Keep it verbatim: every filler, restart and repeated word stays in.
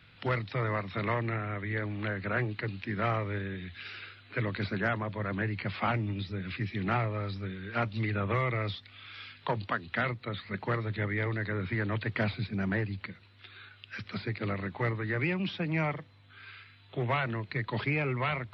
Puerta de Barcelona había una gran cantidad de, de lo que se llama por América fans, de aficionadas, de admiradoras, con pancartas. Recuerdo que había una que decía no te cases en América. Esta sí que la recuerdo. Y había un señor cubano que cogía el barco